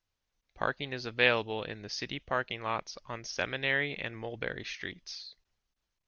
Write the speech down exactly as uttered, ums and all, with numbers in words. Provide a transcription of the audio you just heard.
Parking is available in the city parking lots on Seminary and Mulberry Streets.